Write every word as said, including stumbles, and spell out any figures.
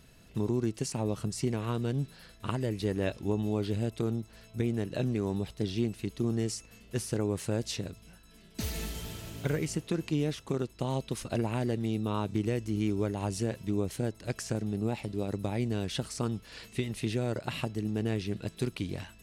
مرور تسعة وخمسين عاما على الجلاء ومواجهات بين الأمن ومحتجين في تونس إثر وفاة شاب. الرئيس التركي يشكر التعاطف العالمي مع بلاده والعزاء بوفاة أكثر من واحد وأربعين شخصا في انفجار أحد المناجم التركية.